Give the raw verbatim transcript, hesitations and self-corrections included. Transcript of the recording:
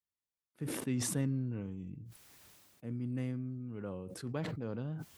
fifty Cent rồi Eminem rồi đồ Tupac đồ đó.